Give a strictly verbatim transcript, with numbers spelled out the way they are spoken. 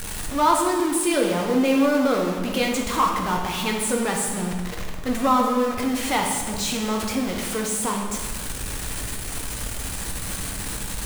Rosalind and Celia, when they were alone, began to talk about the handsome wrestler, and Rosalind confessed that she loved him at first sight.